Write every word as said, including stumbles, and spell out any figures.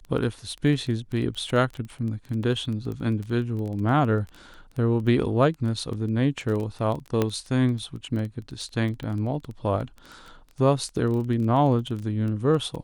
But if the species be abstracted from the conditions of individual matter, there will be a likeness of the nature without those things which make it distinct and multiplied. Thus there will be knowledge of the universal,